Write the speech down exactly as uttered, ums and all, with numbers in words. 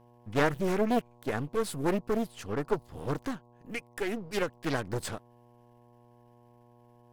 विद्यार्थीहरूले क्याम्पस वरिपरि छोडेको फोहोर त निकै विरक्ति लाग्दो छ।